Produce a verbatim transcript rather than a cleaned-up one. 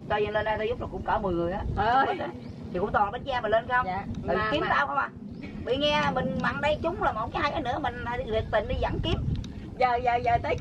Coi như lên đây tao giúp là cũng cỡ mười người á. Trời ơi. Thì cũng toàn Bến Tre mà lên không? Dạ. Rồi mà, kiếm mà... tao không à? Bị nghe mình mặn đây chúng là một cái hai cái nữa mình liệt tình đi dẫn kiếm. Giờ giờ giờ tới